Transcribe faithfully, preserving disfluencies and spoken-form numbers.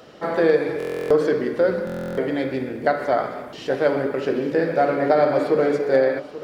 Foarte deosebită, că vine din viața și a unui președinte, dar în egală măsură este